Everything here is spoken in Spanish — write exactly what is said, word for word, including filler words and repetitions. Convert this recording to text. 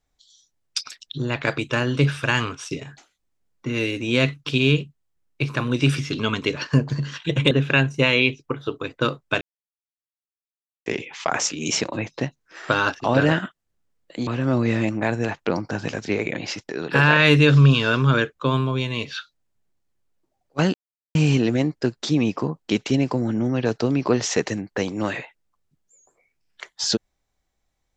La capital de Francia. Te diría que está muy difícil, no mentira. De Francia es, por supuesto, París. Sí, facilísimo, ¿viste? Fácil, claro. Ahora, y ahora me voy a vengar de las preguntas de la trivia que me hiciste tú la otra vez. Ay, Dios mío, vamos a ver cómo viene eso. ¿Cuál es el elemento químico que tiene como número atómico el setenta y nueve? Su